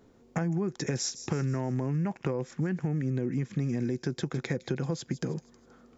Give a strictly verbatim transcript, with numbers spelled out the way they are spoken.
I worked as per normal, knocked off, went home in the evening and later took a cab to the hospital.